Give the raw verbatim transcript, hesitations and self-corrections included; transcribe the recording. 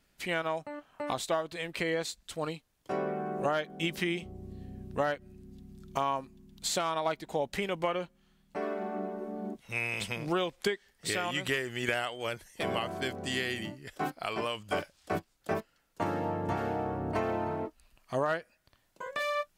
piano. I'll start with the M K S twenty, right? E P, right? Um, sound I like to call peanut butter. Mm-hmm. Real thick yeah, sounding. You gave me that one in my fifty eighty. I love that. All right.